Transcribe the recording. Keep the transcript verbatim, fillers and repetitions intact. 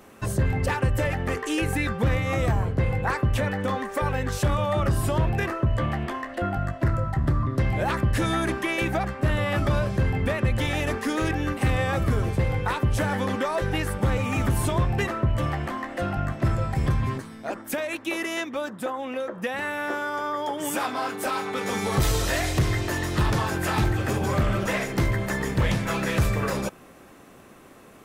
Try to take the easy way. I kept on falling short of something. I could've gave up then, but then again I couldn't have, 'cause I've traveled all this way for something. I take it in but don't look down. 'Cause I'm on top of the world, eh? I'm on top of the world, eh? Waiting on this for a while.